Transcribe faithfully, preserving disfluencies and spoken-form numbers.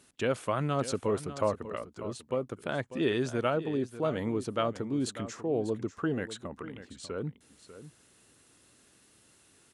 Jeff, I'm not Jeff, supposed I'm to talk supposed about to this, talk but the fact but is that I believe Fleming was about to lose control of the premix company, he said.